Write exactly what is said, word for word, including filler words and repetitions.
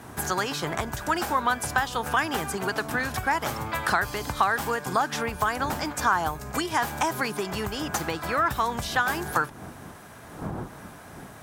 Installation and twenty-four month special financing with approved credit. Carpet, hardwood, luxury vinyl, and tile. We have everything you need to make your home shine for